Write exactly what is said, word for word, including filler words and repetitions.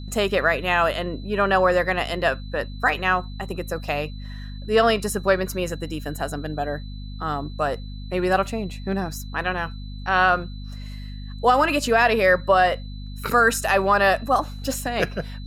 take it right now, and you don't know where they're going to end up. But right now, I think it's okay. The only disappointment to me is that the defense hasn't been better. Um, but maybe that'll change. Who knows? I don't know. Um, well, I want to get you out of here, but first I want to, well, just saying.